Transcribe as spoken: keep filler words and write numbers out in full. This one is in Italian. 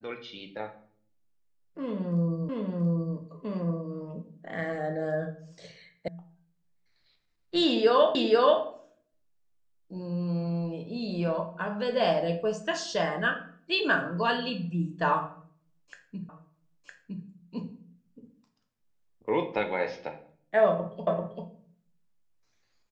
Dolcita. Mm, mm, mm, bene. Io, io, mm, io a vedere questa scena rimango allibita. Brutta questa. Oh.